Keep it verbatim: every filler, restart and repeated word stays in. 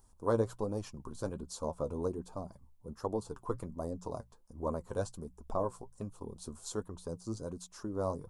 The right explanation presented itself at a later time, when troubles had quickened my intellect, and when I could estimate the powerful influence of circumstances at its true value.